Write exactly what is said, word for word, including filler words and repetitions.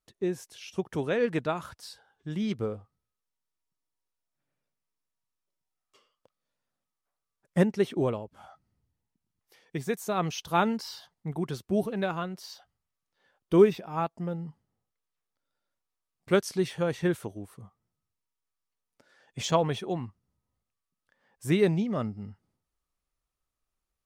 ist strukturell gedacht Liebe. Endlich Urlaub. Ich sitze am Strand, ein gutes Buch in der Hand, durchatmen. Plötzlich höre ich Hilferufe. Ich schaue mich um, sehe niemanden.